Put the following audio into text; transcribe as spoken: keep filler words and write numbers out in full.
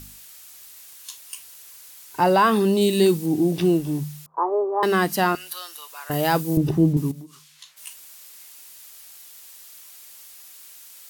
Ala ahụ niile bụ ugwu ugwu, ahịhịa na-acha ndụ ndụ gbara ya bụ ugwu gburugburu.